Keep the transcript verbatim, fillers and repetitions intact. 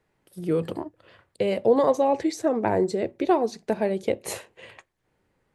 giyiyordum. Eee, onu azaltırsam bence birazcık da hareket